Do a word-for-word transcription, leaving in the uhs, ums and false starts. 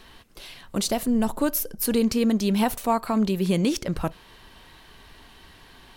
Und Steffen, noch kurz zu den Themen, die im Heft vorkommen, die wir hier nicht im Podcast